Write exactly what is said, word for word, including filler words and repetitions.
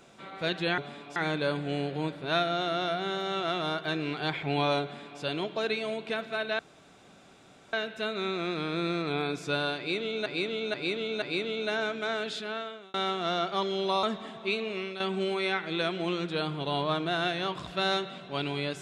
فجعله غثاء أحوى سنقرئك فلا تنسى إلا, إلا, إلا, إلا ما شاء الله إنه يعلم الجهر وما يخفى ونيسر